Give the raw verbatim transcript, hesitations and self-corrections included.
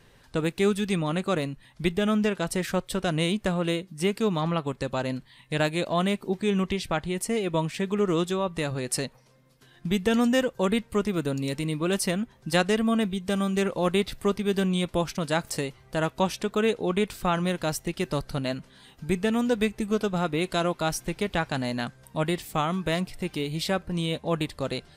তবে কেউ যদি মনে করেন বিদ্যানন্দের কাছে স্বচ্ছতা নেই তাহলে যে কেউ মামলা করতে পারেন। এর আগে অনেক উকিল নোটিশ পাঠিয়েছে এবং সেগুলোরও জবাব দেওয়া হয়েছে। বিদ্যানন্দের অডিট প্রতিবেদন নিয়ে তিনি বলেছেন, যাদের মনে বিদ্যানন্দের অডিট প্রতিবেদন নিয়ে প্রশ্ন জাগছে তারা কষ্ট করে অডিট ফার্মের কাছ থেকে তথ্য নেন। বিদ্যানন্দ ব্যক্তিগতভাবে কারো কাছ থেকে টাকা নেয় না। অডিট ফার্ম ব্যাংক থেকে হিসাব নিয়ে অডিট করে।